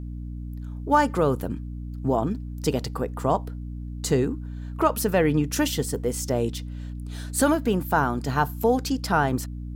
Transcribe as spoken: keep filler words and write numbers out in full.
Why grow them? One, to get a quick crop. Two, crops are very nutritious at this stage. Some have been found to have forty times